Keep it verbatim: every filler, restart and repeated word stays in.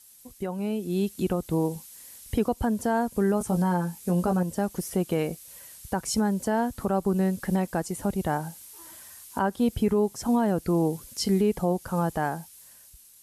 명예의 이익 잃어도 비겁한 자 물러서나 용감한 자 굳세게 낙심한 자 돌아보는 그날까지 서리라. 악이 비록 성하여도 진리 더욱 강하다.